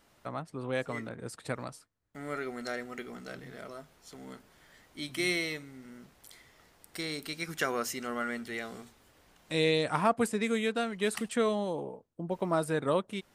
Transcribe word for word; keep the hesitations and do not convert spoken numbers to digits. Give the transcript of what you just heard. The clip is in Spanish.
Nada más, los voy a Sí, comentar, a escuchar más. muy recomendable, muy recomendable, la verdad. Son muy buenos. ¿Y qué, mm, qué, qué, qué escuchabas así normalmente, digamos? Eh, ajá, pues te digo, yo, tam- yo escucho un poco más de rock